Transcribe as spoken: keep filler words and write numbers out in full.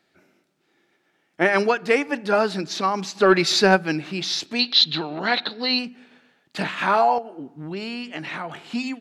And what David does in Psalms thirty-seven, he speaks directly to how we and how he